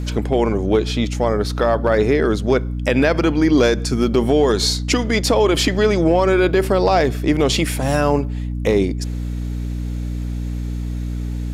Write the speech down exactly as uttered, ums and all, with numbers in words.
component of what she's trying to describe right here is what inevitably led to the divorce. Truth be told, if she really wanted a different life, even though she found a